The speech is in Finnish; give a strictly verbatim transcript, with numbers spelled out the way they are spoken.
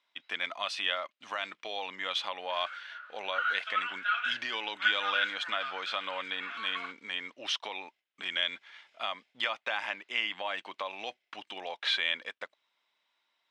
poliittinen asia. Rand Paul myös haluaa olla ehkä niin kuin ideologialleen, jos näin voi sanoa, niin, niin, niin uskollinen. Ja tämähän ei vaikuta lopputulokseen, että